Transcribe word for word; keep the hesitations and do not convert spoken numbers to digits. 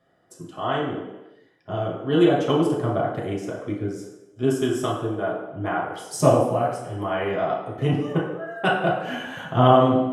some time. Uh, really, I chose to come back to A S E C because this is something that matters. Subtle flex, in my uh, opinion. um,